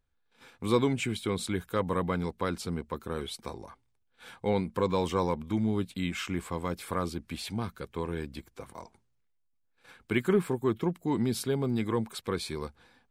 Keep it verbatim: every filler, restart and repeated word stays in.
В задумчивости он слегка барабанил пальцами по краю стола. Он продолжал обдумывать и шлифовать фразы письма, которое диктовал. Прикрыв рукой трубку, мисс Лемон негромко спросила: